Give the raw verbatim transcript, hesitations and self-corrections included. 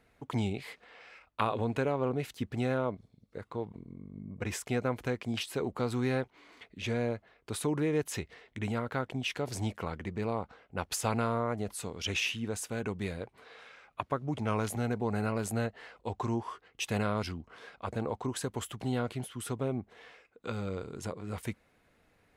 knih a on teda velmi vtipně a jako briskně tam v té knížce ukazuje, že to jsou dvě věci. Kdy nějaká knížka vznikla, kdy byla napsaná, něco řeší ve své době a pak buď nalezne nebo nenalezne okruh čtenářů. A ten okruh se postupně nějakým způsobem e, za, zafik